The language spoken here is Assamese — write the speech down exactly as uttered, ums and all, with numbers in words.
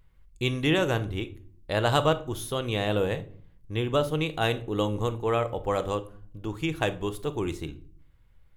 ইন্দিৰা গান্ধীক এলাহাবাদ উচ্চ ন্যায়ালয়ে নিৰ্বাচনী আইন উলংঘন কৰাৰ অপৰাধত দোষী সাব্যস্ত কৰিছিল।